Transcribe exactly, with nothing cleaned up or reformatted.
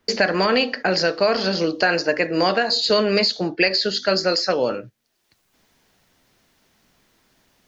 test harmònic, els acords resultants d'aquest mode són més complexos que els del segon.